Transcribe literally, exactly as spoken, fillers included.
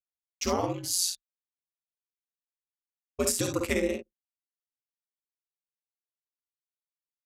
drums. Let's duplicate it.